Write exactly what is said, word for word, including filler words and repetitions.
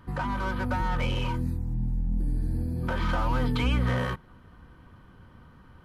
God was a baddie, but so was Jesus.